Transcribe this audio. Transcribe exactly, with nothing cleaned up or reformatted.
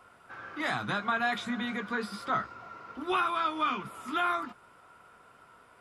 Yeah, that might actually be a good place to start. Whoa, whoa, whoa! Slow